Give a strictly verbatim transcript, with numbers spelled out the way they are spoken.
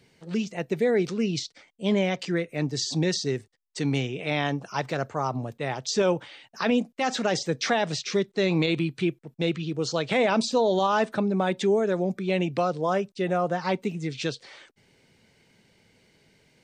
at least at the very least, inaccurate and dismissive to me. And I've got a problem with that. So, I mean, that's what I said. The Travis Tritt thing, maybe people, maybe he was like, hey, I'm still alive. Come to my tour. There won't be any Bud Light. You know, that I think it's just